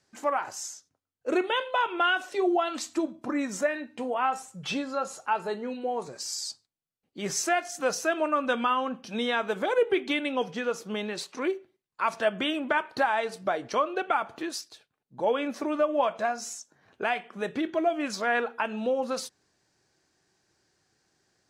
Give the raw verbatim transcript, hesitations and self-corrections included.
for us. Remember, Matthew wants to present to us Jesus as a new Moses. He sets the Sermon on the Mount near the very beginning of Jesus' ministry, after being baptized by John the Baptist, going through the waters like the people of Israel and Moses.